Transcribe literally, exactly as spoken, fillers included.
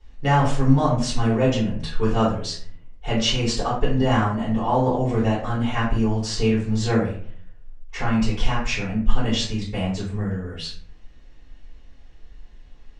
Now for months my regiment, with others, had chased up and down and all over that unhappy old state of Missouri, trying to capture and punish these bands of murderers.